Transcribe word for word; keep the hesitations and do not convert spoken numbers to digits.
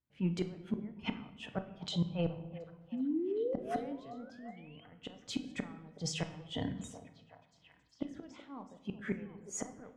If you do it from your couch or the kitchen table, the fridge and the T V are just too strong of distractions. This would help if you created separate